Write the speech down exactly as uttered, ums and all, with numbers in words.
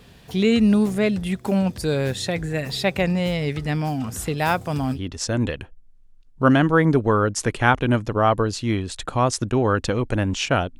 Les nouvelles du conte, chaque, chaque année, évidemment, c'est là pendant... He descended, remembering the words the captain of the robbers used to cause the door to open and shut